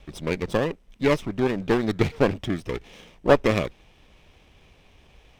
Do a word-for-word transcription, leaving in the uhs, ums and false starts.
It's maintenance, alright? Yes, we're doing it during the day on Tuesday. What the heck?